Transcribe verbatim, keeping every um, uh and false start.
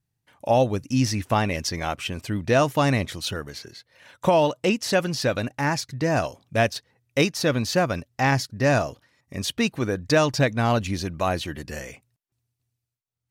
All with easy financing options through Dell Financial Services. Call eight seven seven, ask D E L L. That's eight seven seven, ask D E L L. And speak with a Dell Technologies advisor today.